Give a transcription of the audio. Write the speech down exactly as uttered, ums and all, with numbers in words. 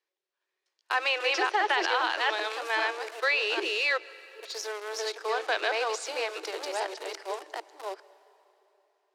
I mean, we just had that on. I'm with Bree, which is a really cool one, but maybe soon we have to do something cool.